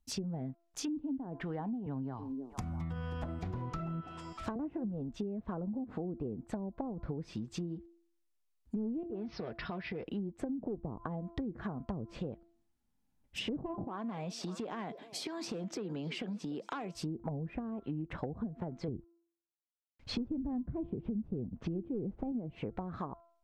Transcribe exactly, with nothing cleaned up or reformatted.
新闻今天的主要内容有：法拉盛缅街法轮功服务点遭暴徒袭击；纽约连锁超市与增固保安对抗盗窃；石花华南袭击案凶嫌罪名升级二级谋杀与仇恨犯罪；学前班开始申请，截至三月十八号。